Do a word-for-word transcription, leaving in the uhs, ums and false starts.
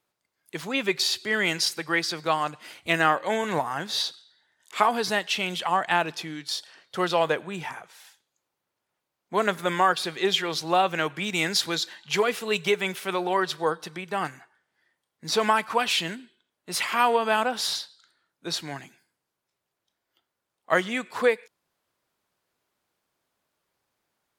If we have experienced the grace of God in our own lives, how has that changed our attitudes towards all that we have? One of the marks of Israel's love and obedience was joyfully giving for the Lord's work to be done. And so my question is, how about us this morning? Are you quick